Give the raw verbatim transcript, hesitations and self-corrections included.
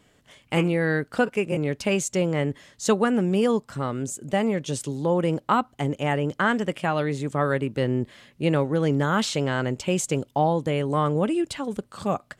And you're cooking and you're tasting. And so when the meal comes, then you're just loading up and adding onto the calories you've already been, you know, really noshing on and tasting all day long. What do you tell the cook